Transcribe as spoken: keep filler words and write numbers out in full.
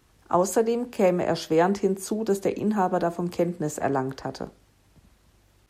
Außerdem käme erschwerend hinzu, dass der Inhaber davon Kenntnis erlangt hatte.